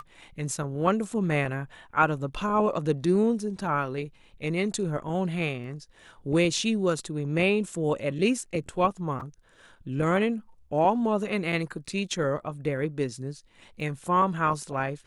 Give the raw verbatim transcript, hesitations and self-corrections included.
in some wonderful manner out of the power of the dunes entirely and into her own hands, where she was to remain for at least a twelfth month, learning all Mother and Annie could teach her of dairy business and farmhouse life